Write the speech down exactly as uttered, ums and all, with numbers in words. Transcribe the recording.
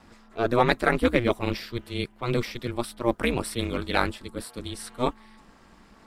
Uh, devo ammettere anch'io che vi ho conosciuti quando è uscito il vostro primo singolo di lancio di questo disco.